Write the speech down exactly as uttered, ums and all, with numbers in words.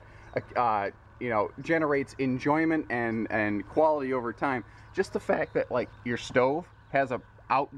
uh, you know, generates enjoyment and, and quality over time. Just the fact that, like, your stove has a out